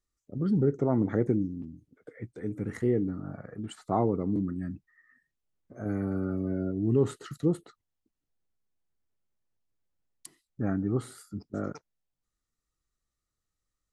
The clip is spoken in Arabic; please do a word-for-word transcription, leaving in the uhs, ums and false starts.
بريزون بريك طبعا من الحاجات ال- الت- التاريخيه اللي اللي مش هتتعوض عموما يعني. آه ولوست، شفت لوست؟ يعني بص انت،